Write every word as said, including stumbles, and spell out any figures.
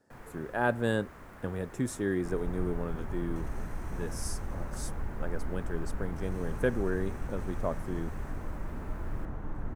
through Advent, and we had two series that we knew we wanted to do this, uh, I guess, winter, the spring, January, and February, as we talked through